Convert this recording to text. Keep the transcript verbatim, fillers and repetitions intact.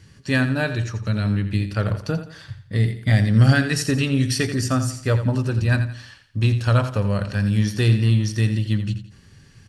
diyenler de çok önemli bir tarafta. E, yani mühendis dediğin yüksek lisans yapmalıdır diyen bir taraf da vardı. Hani yüzde elliye yüzde elli gibi bir